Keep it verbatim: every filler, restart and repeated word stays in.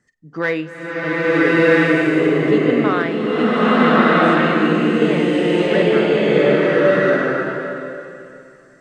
grace and grace. Keep in mind, in the river.